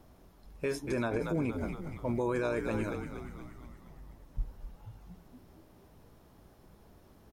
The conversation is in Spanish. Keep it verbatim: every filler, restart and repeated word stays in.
Es de nave única, con bóveda de cañón.